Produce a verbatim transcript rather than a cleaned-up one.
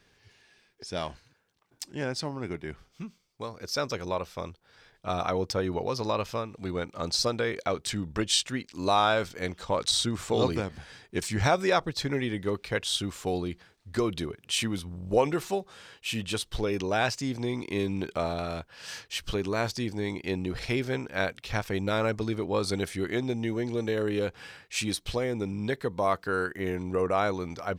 So, yeah, that's what I'm going to go do. Hmm. Well, it sounds like a lot of fun. Uh, I will tell you what was a lot of fun. We went on Sunday out to Bridge Street Live and caught Sue Foley. Love them. If you have the opportunity to go catch Sue Foley, go do it. She was wonderful. She just played last evening in uh, she played last evening in New Haven at Cafe Nine, I believe it was. And if you're in the New England area, she is playing the Knickerbocker in Rhode Island. I